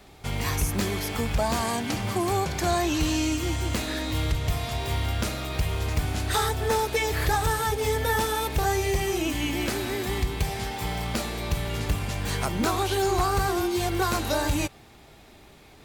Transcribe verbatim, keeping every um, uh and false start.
Nas nus gubami kup твоих, одно дыхание на двоих, одно желание на двоих.